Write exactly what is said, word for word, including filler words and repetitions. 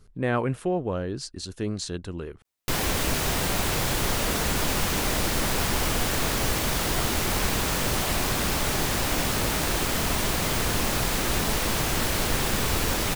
Now, in four ways is a thing said to live.